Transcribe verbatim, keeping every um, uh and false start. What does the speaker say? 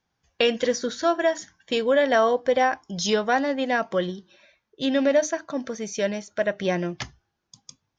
Entre sus obras figura la ópera "Giovanna di Napoli" y numerosas composiciones para piano.